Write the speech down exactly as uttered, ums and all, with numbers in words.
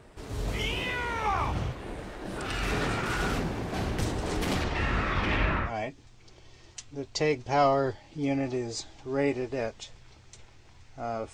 Alright. The T E G power unit is rated at uh,